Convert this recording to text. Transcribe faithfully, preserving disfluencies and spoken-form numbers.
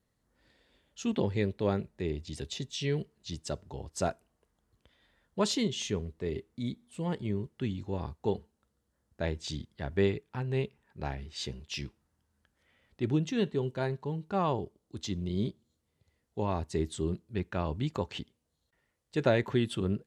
使徒行传第二十七章二十五节，我信上帝伊怎样对我讲，代志也要安尼来成就。伫文章的中间讲到有一年，我坐船要到美国去，这台开船